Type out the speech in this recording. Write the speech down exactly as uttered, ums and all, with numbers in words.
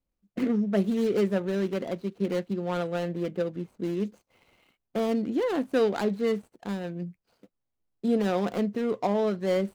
but he is a really good educator if you want to learn the Adobe Suite. And yeah, so I just, um, you know, and through all of this,